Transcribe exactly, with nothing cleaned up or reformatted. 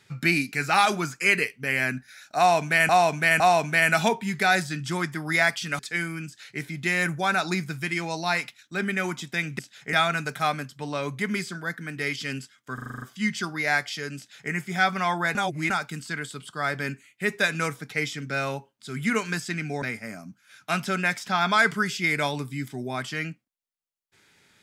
beat because I was in it, man. Oh man, oh man, oh man. I hope you guys enjoyed the reaction of tunes. If you did, why not leave the video a like? Let me know what you think down in the comments below. Give me some recommendations for future reactions. And if you haven't already, no, we not consider subscribing. Hit that notification bell so you don't miss any more mayhem. Until next time, I appreciate all of you for watching.